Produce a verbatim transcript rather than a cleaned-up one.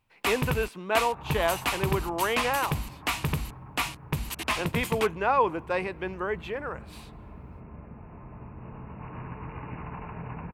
into this metal chest, and it would ring out. And people would know that they had been very generous.